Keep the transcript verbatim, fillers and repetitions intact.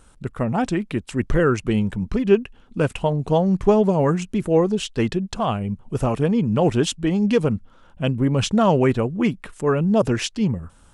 The Carnatic, its repairs being completed, left Hong Kong twelve hours before the stated time, without any notice being given, and we must now wait a week for another steamer.